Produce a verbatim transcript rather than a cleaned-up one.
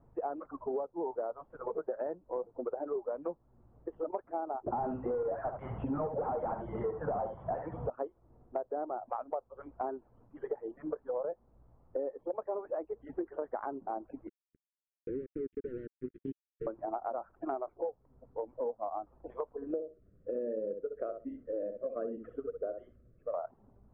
si aan marka koowaad u ogaado sida wax u dhaceen oo xukuumad ahaan u ogaano isla markaana aan xaqiijino waxa yani sida ay ay tahay maadaama macluumaad badan aan laga haynin markii hore isla markaana wixii aan ka jeesan karo gacan aan ka أنا أرى أنا نفوق أو عن حكم الله ذكر في رأي كسبة داري